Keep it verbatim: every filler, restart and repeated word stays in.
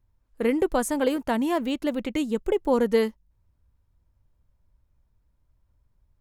ரெண்டு பசங்களையும் தனியா வீட்ல விட்டுட்டு எப்படி போறது?